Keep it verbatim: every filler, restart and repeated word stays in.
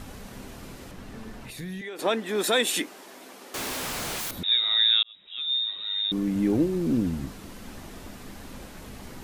羊がさんじゅうさん匹。よん。